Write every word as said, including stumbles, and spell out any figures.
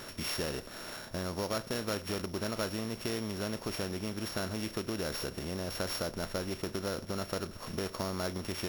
بیشتره. واقعا و جالب بودن قضیه اینه که میزان کشندگی این ویروس تنها یک تا دو درصده، یعنی از هر صد نفر یک تا دو, دو نفر به کام مرگ میکشه